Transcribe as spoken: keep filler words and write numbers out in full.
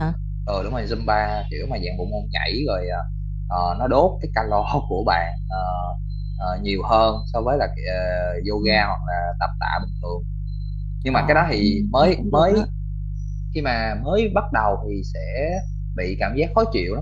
hả? Ờ đúng rồi, Zumba kiểu mà dạng bộ môn nhảy rồi ờ, ờ, nó đốt cái calo của bạn ờ, ờ, nhiều hơn so với là ờ, Ừ. yoga hoặc là tập tạ bình thường. Nhưng mà cái đó Ờ, thì nghe mới cũng được mới á. khi mà mới bắt đầu thì sẽ bị cảm giác khó chịu lắm.